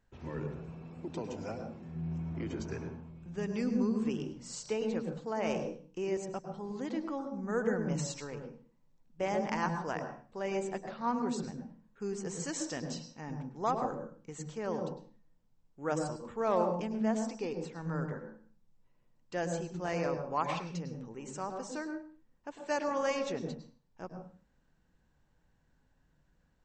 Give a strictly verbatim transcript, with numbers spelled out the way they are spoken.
Who told you that? You just did it. The new movie, State of Play, is a political murder mystery. Ben Affleck plays a congressman whose assistant and lover is killed. Russell Crowe investigates her murder. Does he play a Washington police officer? A federal agent? A